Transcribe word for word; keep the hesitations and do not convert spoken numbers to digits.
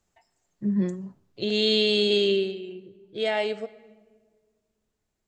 Uhum. E, e aí